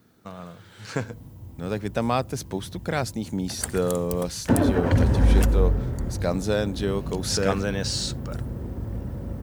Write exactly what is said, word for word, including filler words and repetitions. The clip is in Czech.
Ano. No tak vy tam máte spoustu krásných míst, vlastně, že jo, teď už je to Skanzen, že jo, kousek. Skanzen je super.